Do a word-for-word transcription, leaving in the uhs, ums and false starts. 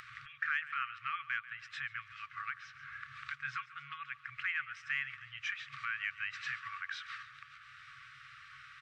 All cane farmers know about these two milk type products, but there's often not a complete understanding of the nutritional value of these two products.